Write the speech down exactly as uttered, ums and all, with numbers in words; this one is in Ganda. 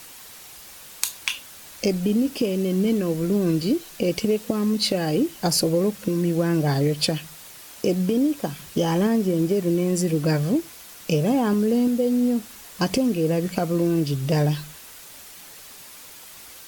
Ebbinika eno ennene obulungi eterekwamu caayi asobole okukuumibwa ng'ayokya. Ebbinika ya langi enjeru n'enzirugavu era ya mulembe nnyo ate ng'erabika bulungi ddala.